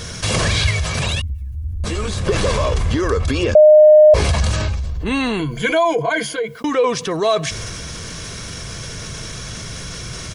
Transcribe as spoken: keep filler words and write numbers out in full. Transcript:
Deuce Bigalow, European. Hmm, you know, I say kudos to Rob